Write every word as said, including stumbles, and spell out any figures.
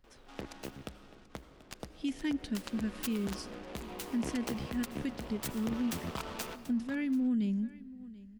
He thanked her for her fears, and said that he had quitted it for a week, and the very morning